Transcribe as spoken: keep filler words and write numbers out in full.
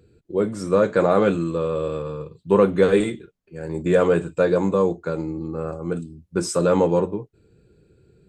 ويجز ده كان عامل آه، دورك جاي، يعني دي عملت التاج جامدة، وكان عامل بالسلامة برضو.